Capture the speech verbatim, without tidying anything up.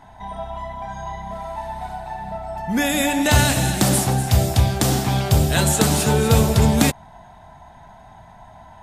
Midnight and such a lonely